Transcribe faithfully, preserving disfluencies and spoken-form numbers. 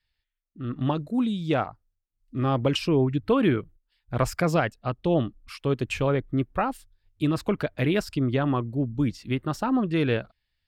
Могу ли я на большую аудиторию рассказать о том, что этот человек не прав, и насколько резким я могу быть? Ведь на самом деле